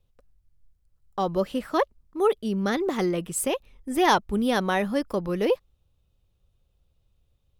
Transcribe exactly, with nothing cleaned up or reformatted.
অৱশেষত! মোৰ ইমান ভাল লাগিছে যে আপুনি আমাৰ হৈ ক'বলৈ